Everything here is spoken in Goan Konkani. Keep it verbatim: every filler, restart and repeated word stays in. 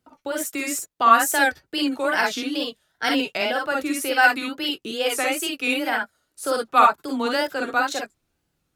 पस्तीस पांसठ पिनकोड आशिल्लीं आनी ॲलोपथी सेवा दिवपी ईएसआयसी केंद्रां सोदपाक तूं मदत करपाक शकता?